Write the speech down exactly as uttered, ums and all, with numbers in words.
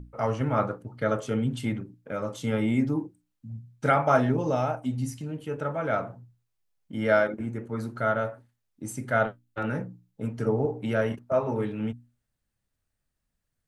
algemada, porque ela tinha mentido. Ela tinha ido, trabalhou lá e disse que não tinha trabalhado. E aí depois o cara, esse cara, né, entrou e aí falou, ele não